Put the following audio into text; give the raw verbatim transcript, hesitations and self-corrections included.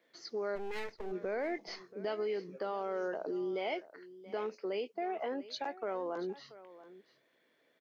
were Milton Berle, W. Dore Legge, Don Slater, and Chuck Rowland.